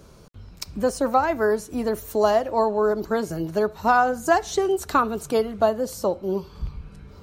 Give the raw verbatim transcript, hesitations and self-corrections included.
The survivors either fled or were imprisoned, their possessions confiscated by the Sultan.